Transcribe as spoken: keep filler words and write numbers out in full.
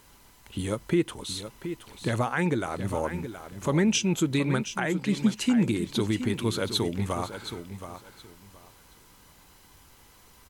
Hier Petrus. Der war eingeladen worden, von Menschen, zu denen man eigentlich nicht hingeht, so wie Petrus erzogen war.